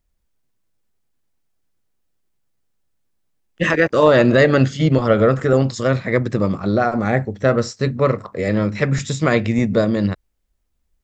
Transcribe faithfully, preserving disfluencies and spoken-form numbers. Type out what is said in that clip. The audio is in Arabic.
في حاجات اه يعني دايما في مهرجانات كده وانت صغير حاجات بتبقى معلقة معاك وبتاع، بس تكبر يعني ما بتحبش تسمع الجديد بقى منها.